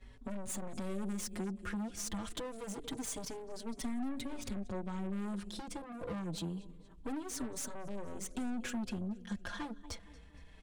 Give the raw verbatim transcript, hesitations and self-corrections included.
One summer day, this good priest, after a visit to the city, was returning to his temple by way of Ketamurgy, when he saw some boys ill-treating a kite.